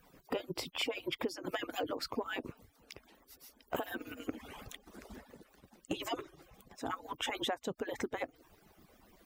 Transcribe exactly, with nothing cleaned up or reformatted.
I'm going to change, because at the moment that looks quite um, even, so I will change that up a little bit.